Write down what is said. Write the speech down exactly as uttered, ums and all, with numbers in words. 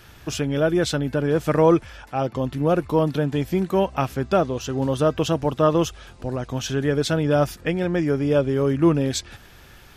en el área sanitaria de Ferrol, al continuar con treinta y cinco afectados, según los datos aportados por la Consejería de Sanidad en el mediodía de hoy lunes.